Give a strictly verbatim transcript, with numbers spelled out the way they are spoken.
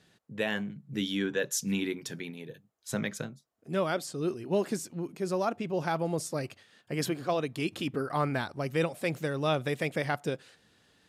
than the you that's needing to be needed. Does that make sense? No, absolutely. Well, because because a lot of people have almost like, I guess we could call it a gatekeeper on that. Like they don't think they're loved. They think they have to